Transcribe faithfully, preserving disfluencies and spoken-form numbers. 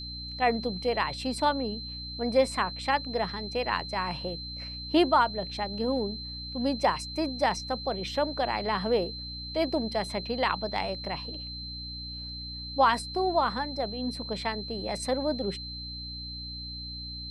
कारण तुमचे राशी स्वामी म्हणजे साक्षात ग्रहांचे राजा आहेत. ही बाब लक्षात घेऊन तुम्ही जास्तीत जास्त परिश्रम करायला हवे, ते तुमच्यासाठी लाभदायक राहील. वास्तू, वाहन, जमीन, सुखशांती या सर्व दृष्टी